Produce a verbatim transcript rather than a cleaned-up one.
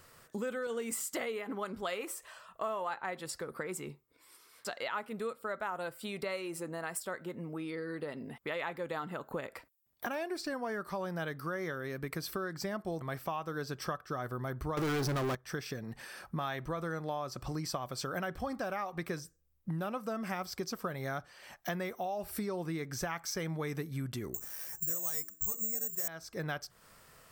literally stay in one place, oh, I, I just go crazy. So I can do it for about a few days and then I start getting weird and I, I go downhill quick. And I understand why you're calling that a gray area because, for example, my father is a truck driver, my brother is an electrician, my brother-in-law is a police officer. And I point that out because none of them have schizophrenia and they all feel the exact same way that you do. They're like, put me at a desk and that's